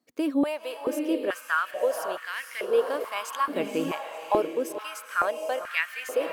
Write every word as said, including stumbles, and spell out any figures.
देखते हुए वे उसके प्रस्ताव को स्वीकार करने का फैसला करते हैं और उसके स्थान पर कैफे से